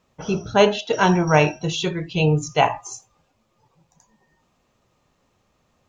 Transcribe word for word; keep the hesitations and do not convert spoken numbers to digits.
He pledged to underwrite the Sugar King's debts.